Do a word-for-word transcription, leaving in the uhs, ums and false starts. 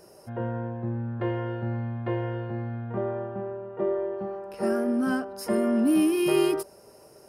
Come up to me.